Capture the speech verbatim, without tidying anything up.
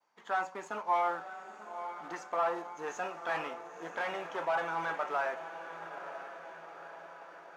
Transmission और डिस्पलाइजेशन training, ये training के बारे में हमें बतलाया।